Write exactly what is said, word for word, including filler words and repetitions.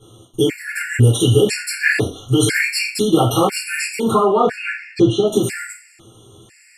Next event. Visit c dot com in car one to check it.